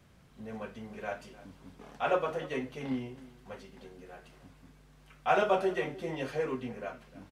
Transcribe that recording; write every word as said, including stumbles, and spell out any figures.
nema dingirati ala bata jan kenyi maji dingirati ala bata jan kenyi khairu dingirati